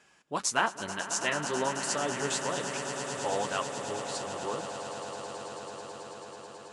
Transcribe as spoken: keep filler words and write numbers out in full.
What's that then that stands alongside your sledge? Called out the voice of the wood.